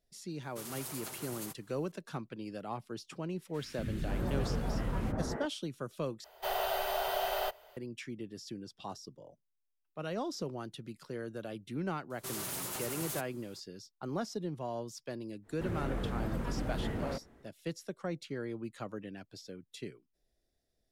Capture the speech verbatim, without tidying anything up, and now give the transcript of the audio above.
see how it might be appealing to go with a company that offers twenty-four seven diagnosis, especially for folks getting treated as soon as possible. But I also want to be clear that I do not recommend getting a diagnosis unless it involves spending a good amount of time with a specialist that fits the criteria we covered in episode two.